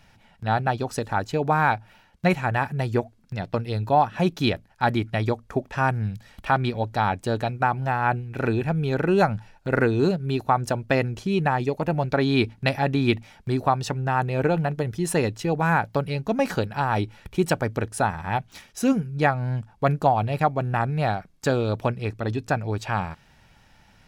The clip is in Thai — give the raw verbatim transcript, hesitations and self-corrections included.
นะนายกเศรษฐาเชื่อว่าในฐานะนายกเนี่ยตนเองก็ให้เกียรติอดีตนายกทุกท่านถ้ามีโอกาสเจอกันตามงานหรือถ้ามีเรื่องหรือมีความจำเป็นที่นายกรัฐมนตรีในอดีตมีความชำนาญในเรื่องนั้นเป็นพิเศษเชื่อว่าตนเองก็ไม่เขินอายที่จะไปปรึกษาซึ่งอย่างวันก่อนนะครับวันนั้นเนี่ยเจอพลเอกประยุทธ์จันทร์โอชา